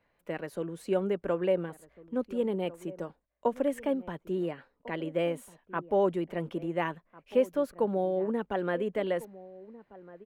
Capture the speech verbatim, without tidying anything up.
de resolución de problemas no tienen éxito. Ofrezca empatía, calidez, apoyo y tranquilidad. Gestos como una palmadita en la espalda